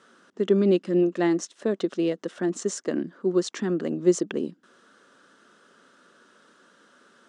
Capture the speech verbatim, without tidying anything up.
The Dominican glanced furtively at the Franciscan, who was trembling visibly.